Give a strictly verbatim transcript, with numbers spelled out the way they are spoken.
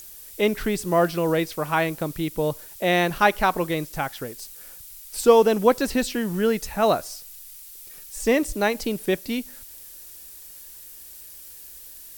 increased marginal rates for high-income people, and high capital gains tax rates. So then what does history really tell us? Since nineteen fifty,